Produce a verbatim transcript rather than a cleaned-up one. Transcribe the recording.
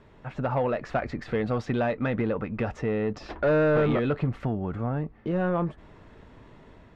After the whole X Factor experience, obviously like maybe a little bit gutted, um, but you're looking forward, right? Yeah, I'm